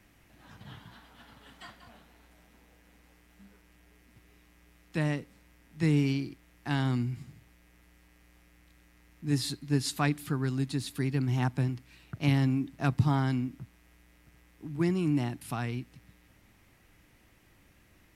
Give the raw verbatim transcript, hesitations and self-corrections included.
that the um, this this fight for religious freedom happened, and upon winning that fight,